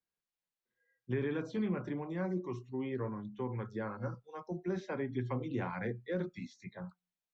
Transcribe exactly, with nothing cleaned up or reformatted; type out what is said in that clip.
Le relazioni matrimoniali costruirono intorno a Diana una complessa rete familiare e artistica.